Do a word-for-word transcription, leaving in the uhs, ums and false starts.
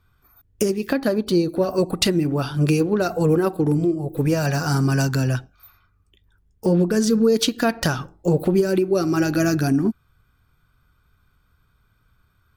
Ebikata biteekwa okutemebwa ng'ebula olunaku lumu okubyala amalagala. Obugazi bw'ekikata okubyalibwa amalagala gano